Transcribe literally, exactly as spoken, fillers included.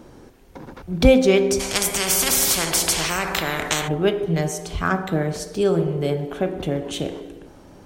Digit is the assistant to hacker and witnessed hacker stealing the encryptor chip.